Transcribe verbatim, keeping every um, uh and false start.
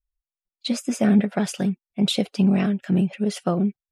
Just the sound of rustling and shifting around coming through his phone